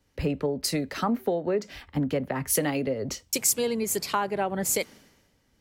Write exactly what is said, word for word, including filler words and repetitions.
people to come forward and get vaccinated. Six million is the target I want to set.